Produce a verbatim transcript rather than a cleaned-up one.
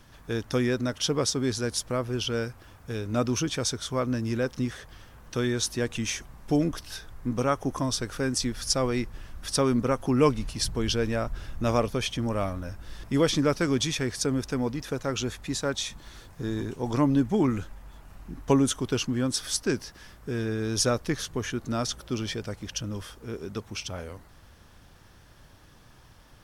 to jednak trzeba sobie zdać sprawę, że nadużycia seksualne nieletnich to jest jakiś punkt braku konsekwencji w całej, w całym braku logiki spojrzenia na wartości moralne. I właśnie dlatego dzisiaj chcemy w tę modlitwę także wpisać y, ogromny ból, po ludzku też mówiąc wstyd, y, za tych spośród nas, którzy się takich czynów y, dopuszczają.